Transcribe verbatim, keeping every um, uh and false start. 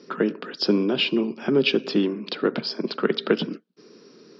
Great Britain national amateur team to represent Great Britain.